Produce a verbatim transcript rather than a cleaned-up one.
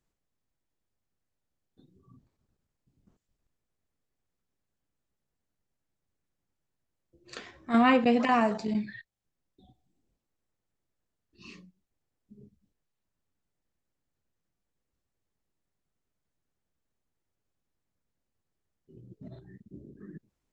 Ai, verdade.